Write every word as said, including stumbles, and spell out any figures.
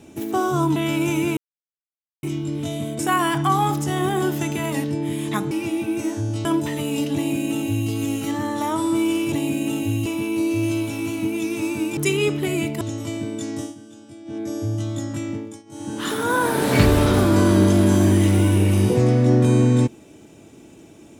for me. So I often forget how you completely love me deeply.